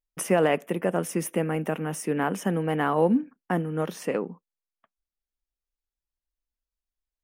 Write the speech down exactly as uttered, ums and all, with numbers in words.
l'Agència Elèctrica del Sistema Internacional s'anomena Ohm en honor seu.